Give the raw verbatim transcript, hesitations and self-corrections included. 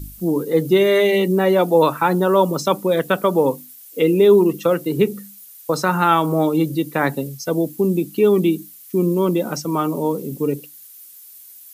sappo e jeenayaɓo haa nyalawma sappo e tataɓo e lewru colte hikka ko sahaa mo yejjittaake sabu pundi kewndi cunnondi asamaan o e gureke